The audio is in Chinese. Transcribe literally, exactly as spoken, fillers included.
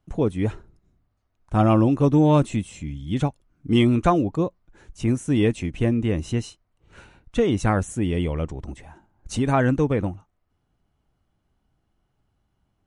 破局啊！他让隆科多去取遗诏，命张五哥请四爷去偏殿歇息。这下四爷有了主动权，其他人都被动了。